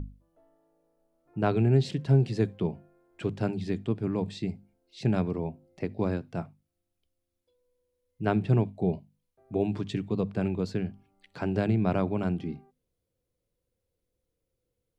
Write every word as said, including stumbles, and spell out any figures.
나그네는 싫단 기색도 좋단 기색도 별로 없이 신압으로 대꾸하였다. 남편 없고 몸 붙일 곳 없다는 것을 간단히 말하고 난 뒤